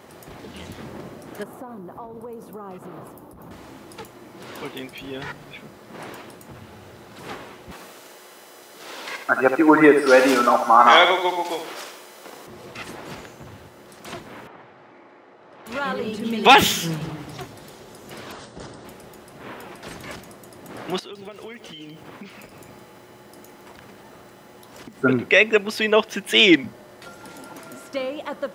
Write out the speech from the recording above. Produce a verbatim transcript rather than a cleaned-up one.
The sun always rises. Und irgendwie. Also ich hab die Ulti jetzt ready und auch Mana. Ja, go, go, go, go. Was? Muss irgendwann ultien. Wenn du Gang, dann musst du ihn auch C C'en. Stay at the